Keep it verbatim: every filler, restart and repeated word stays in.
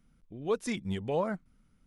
What's eating you, boy?